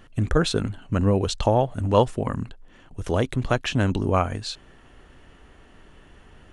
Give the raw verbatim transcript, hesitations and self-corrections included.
In person, Monroe was tall and well-formed, with light complexion and blue eyes.